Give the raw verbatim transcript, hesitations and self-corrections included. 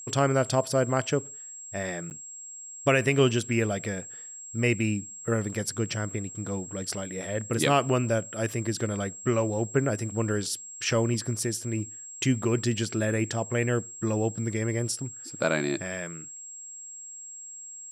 time in that topside matchup. Um, but I think it'll just be like a, maybe Irvin gets a good champion, he can go like slightly ahead. But it's yep. not one that I think is going to like blow open. I think Wunder has shown he's consistently too good to just let a top laner blow open the game against him. So that ain't it. Um,